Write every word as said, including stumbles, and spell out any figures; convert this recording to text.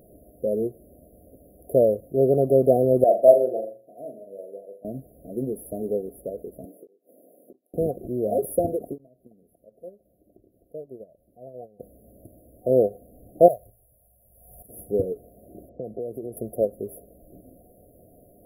Ready? Okay, we're gonna go download that better than I don't know where I got it from. I can just send it over Skype or something. Can't do that. I'll send it through my fingers, okay? Don't do that. I don't want it. Oh. Oh. Wait. Can't break it with some touches.